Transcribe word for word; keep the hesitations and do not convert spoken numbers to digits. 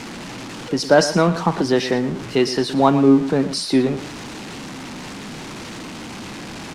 His best-known composition is his one-movement student